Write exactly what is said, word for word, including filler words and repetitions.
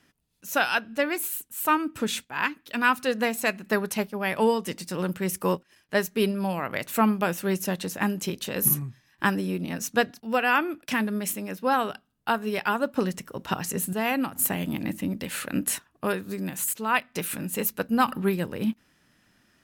So uh, there is some pushback. And after they said that they would take away all digital in preschool, there's been more of it from both researchers and teachers mm. and the unions. But what I'm kind of missing as well are the other political parties. They're not saying anything different, or, you know, slight differences, but not really.